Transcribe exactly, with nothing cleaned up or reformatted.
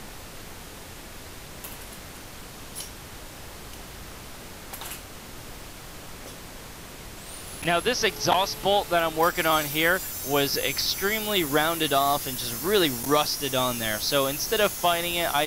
Now this exhaust bolt that I'm working on here was extremely rounded off and just really rusted on there. So instead of fighting it, I